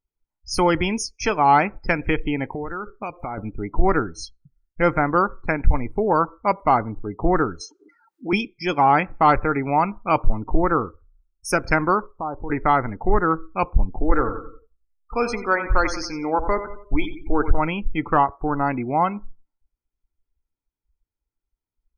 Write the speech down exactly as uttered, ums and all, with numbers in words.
Soybeans, July, ten fifty and a quarter, up five and three quarters. November, ten twenty-four, up five and three quarters. Wheat, July, five thirty-one, up one quarter. September, five forty-five and a quarter, up one quarter. Closing grain prices in Norfolk: wheat four twenty, new crop four ninety-one.